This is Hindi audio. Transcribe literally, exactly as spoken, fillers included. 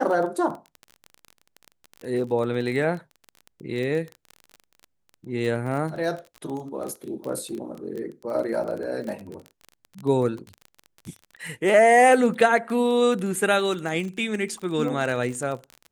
कर रहा है, रुक जा। ये बॉल मिल गया। ये ये यहाँ। अरे यार, थ्रू पास थ्रू पास चाहिए मुझे, एक बार याद आ जाए, नहीं हुआ। गोल। ये लुकाकू। दूसरा गोल, नाइन्टी मिनट्स पे गोल मारा है भाई साहब।